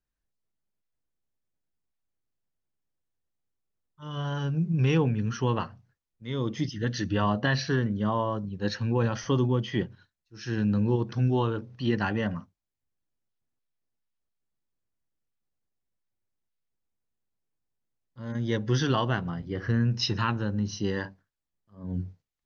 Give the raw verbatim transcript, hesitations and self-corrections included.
呃，没有明说吧，没有具体的指标，但是你要你的成果要说得过去，就是能够通过毕业答辩嘛。嗯，也不是老板嘛，也跟其他的那些，嗯，